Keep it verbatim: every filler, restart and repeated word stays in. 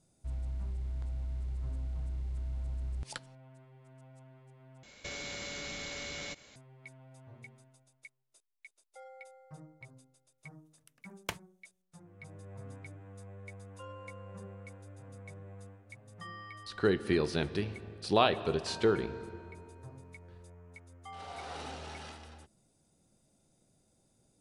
This crate feels empty. It's light, but it's sturdy.